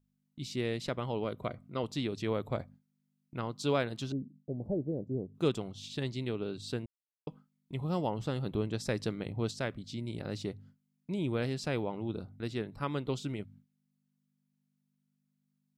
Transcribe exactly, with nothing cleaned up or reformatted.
一些下班后的外快，那我自己有接外快，然后之外呢，就是我们开始分享这种各种现金流的生，你会看网络上有很多人在晒正美或者晒比基尼啊那些，你以为那些晒网络的那些人，他们都是免